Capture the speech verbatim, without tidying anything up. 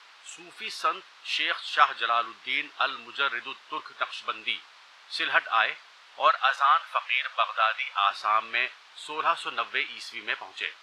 सूफी संत शेख शाह जलालुद्दीन अल मुजर्रिदुत तुर्क नक्शबंदी सिलहट आए और अजान फकीर बगदादी आसाम में सोलह सौ नब्बे ईस्वी में पहुंचे।